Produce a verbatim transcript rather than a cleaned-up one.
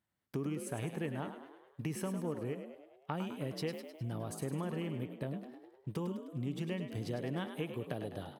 ᱛᱩᱨᱩᱭ ᱥᱟᱹᱦᱤᱛ ᱨᱮᱱᱟᱜ ᱰᱤᱥᱮᱢᱵᱚᱨ ᱨᱮ ᱟᱭ ᱮᱭᱤᱪ ᱮᱯᱷ ᱱᱟᱣᱟ ᱥᱮᱨᱢᱟ ᱨᱮ ᱢᱤᱫᱴᱟᱝ ᱫᱚᱞ ᱱᱤᱭᱩᱡᱤᱞᱮᱱᱰ ᱵᱷᱮᱡᱟ ᱨᱮᱱᱟᱜ ᱮ ᱜᱚᱴᱟ ᱞᱮᱫᱟ ᱾